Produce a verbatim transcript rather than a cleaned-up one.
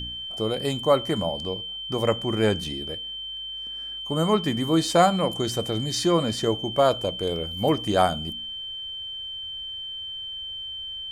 e in qualche modo dovrà pur reagire. Come molti di voi sanno, questa trasmissione si è occupata per molti anni